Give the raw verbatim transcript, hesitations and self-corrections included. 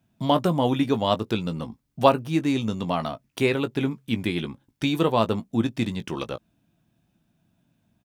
മതമൗലികവാദത്തിൽനിന്നും വർഗ്ഗീയതയിൽനിന്നുമാണ് കേരളത്തിലും ഇന്ത്യയിലും തീവ്രവാദം ഉരുത്തിരിഞ്ഞിട്ടുള്ളത്